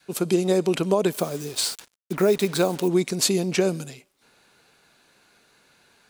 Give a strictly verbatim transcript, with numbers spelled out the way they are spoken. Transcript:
for being able to modify this. A great example we can see in Germany.